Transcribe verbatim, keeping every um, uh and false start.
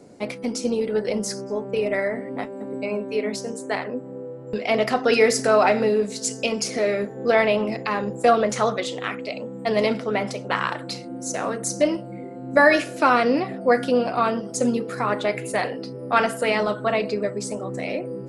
I continued with in-school theater. I've been doing theater since then. And a couple of years ago, I moved into learning um, film and television acting and then implementing that. So it's been very fun working on some new projects, and honestly, I love what I do every single day.